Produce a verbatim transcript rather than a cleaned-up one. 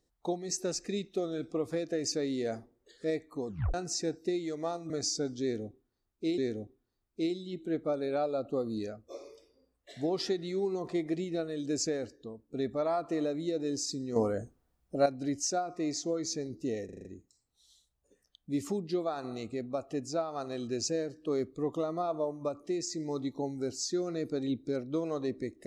come sta scritto nel profeta Isaia: ecco, dinanzi a te io mando un messaggero, egli preparerà la tua via. Voce di uno che grida nel deserto: preparate la via del Signore, raddrizzate i suoi sentieri. Vi fu Giovanni che battezzava nel deserto e proclamava un battesimo di conversione per il perdono dei peccati.